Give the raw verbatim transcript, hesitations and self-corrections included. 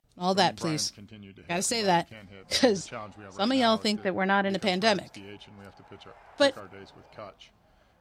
All that, please. Gotta say that, because some of y'all think that we're not in a pandemic. But